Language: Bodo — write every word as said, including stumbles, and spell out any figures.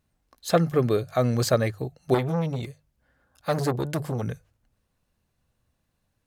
सानफ्रोमबो आं मोसानायखौ बयबो मिनियो। आं जोबोद दुखु मोनो।